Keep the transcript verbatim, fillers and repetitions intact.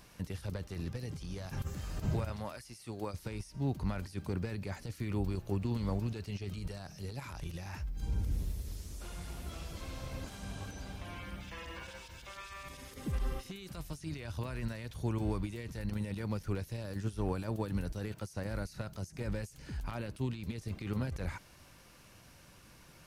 انتخابات البلدية. ومؤسس فيسبوك مارك زوكربيرغ يحتفل بقدوم مولودة جديدة للعائلة. في تفاصيل أخبارنا يدخل وبداية من اليوم الثلاثاء الجزء الأول من طريق السيارة صفاقس كابس على طول مئة كيلومتر